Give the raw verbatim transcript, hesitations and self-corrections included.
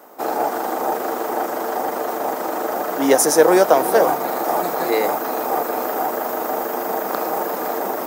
Y hace ese ruido tan feo. Sí.